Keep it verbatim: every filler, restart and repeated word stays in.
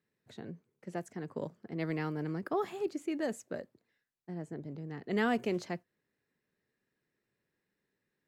because that's kind of cool. And every now and then I'm like, oh, hey, did you see this? But that hasn't been doing that. And now I can check